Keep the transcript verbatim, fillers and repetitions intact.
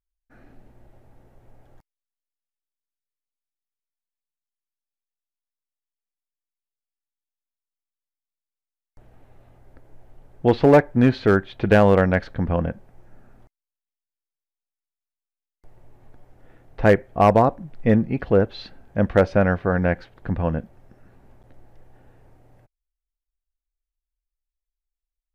We'll select New Search to download our next component. Type A B A P in Eclipse and press Enter for our next component.